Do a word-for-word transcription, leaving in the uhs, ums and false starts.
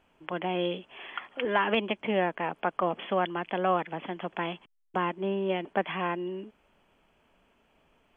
บ่ได้ละเว้นจักเทื่อก็ประกอบส่วนมาตลอดว่าซั่นเถาะไปบาดนี้ประธาน